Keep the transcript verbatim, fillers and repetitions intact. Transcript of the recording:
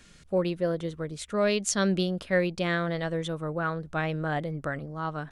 forty villages were destroyed, some being carried down and others overwhelmed by mud and burning lava.